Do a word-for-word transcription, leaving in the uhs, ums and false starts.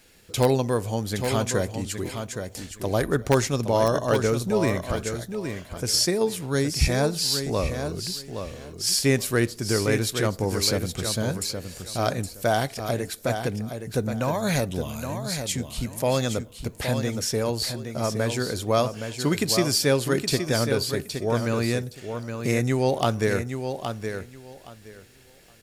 Total number of homes in Total contract homes each week. Contract each the light red portion of the, the bar are those newly in contract. The sales rate the has slowed since rates did their latest jump over seven percent. Uh, in fact, uh, I'd expect fact, the, I'd expect the N A R headlines, N A R headlines to keep falling on the, the pending the sales, pending uh, sales measure as well. Uh, measure so we can well. see the sales rate tick down to say four million annual on their